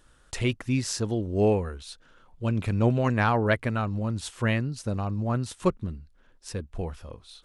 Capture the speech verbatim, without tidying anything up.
Take these civil wars. One can no more now reckon on one's friends than on one's footmen, said Porthos.